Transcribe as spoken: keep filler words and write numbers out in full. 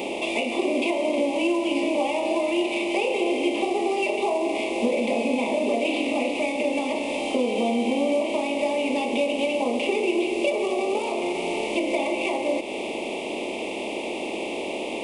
I couldn't tell them the real reason why I'm worried. They think it's because of Leopold. But it doesn't matter whether he's my friend or not. Because when Bruno finds out you're not getting any more tribute, he'll run amok. If that happens...